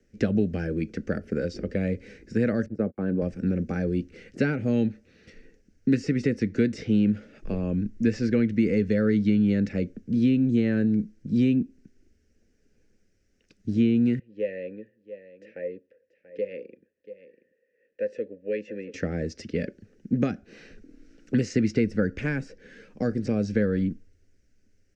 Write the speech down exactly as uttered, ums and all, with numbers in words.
double bye week to prep for this, okay? Because they had Arkansas Pine Bluff and then a bye week. It's at home. Mississippi State's a good team. Um, this is going to be a very yin-yang type, yin-yang, yin, yin-yang type game. That took way too many tries to get. But Mississippi State's very pass. Arkansas is very